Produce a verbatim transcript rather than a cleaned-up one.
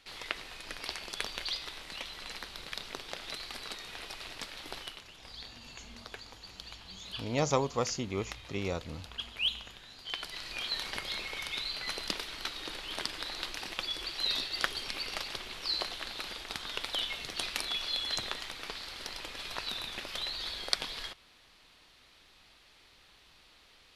Меня зовут Василий, очень приятно.